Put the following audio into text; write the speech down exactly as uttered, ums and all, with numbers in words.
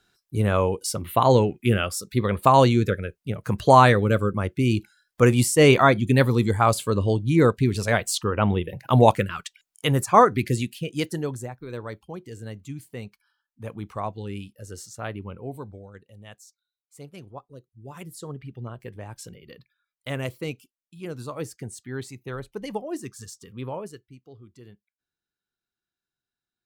you know, some follow, you know, some people are going to follow you. They're going to, you know, comply or whatever it might be. But if you say, all right, you can never leave your house for the whole year, people are just like, all right, screw it. I'm leaving. I'm walking out. And it's hard because you can't, you have to know exactly where their right point is. And I do think that we probably, as a society, went overboard. And that's same thing. What, like, why did so many people not get vaccinated? And I think, you know, there's always conspiracy theorists, but they've always existed. We've always had people who didn't